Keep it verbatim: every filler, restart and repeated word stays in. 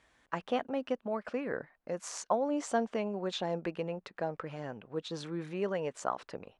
I can't make it more clear. It's only something which I am beginning to comprehend, which is revealing itself to me.